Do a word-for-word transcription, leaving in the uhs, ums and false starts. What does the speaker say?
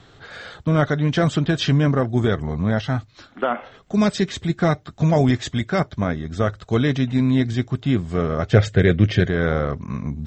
Domnule academician, sunteți și membru al guvernului, nu-i așa? Da. Cum ați explicat, cum au explicat mai exact colegii din executiv această reducere